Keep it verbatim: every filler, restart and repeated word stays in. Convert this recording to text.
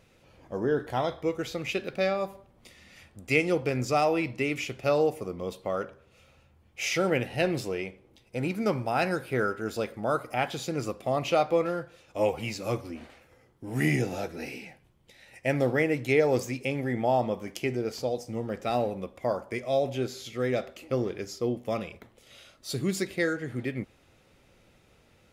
A rare comic book or some shit to pay off? Daniel Benzali, Dave Chappelle for the most part, Sherman Hemsley, and even the minor characters like Mark Atchison as the pawn shop owner. Oh, he's ugly. Real ugly. And Lorena Gale as the angry mom of the kid that assaults Norm Macdonald in the park. They all just straight up kill it. It's so funny. So who's the character who didn't?